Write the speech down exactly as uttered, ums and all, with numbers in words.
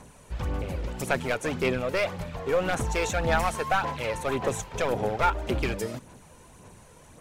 穂先がついているので、いろんなシチュエーションに合わせた、えー、反りと重宝ができるという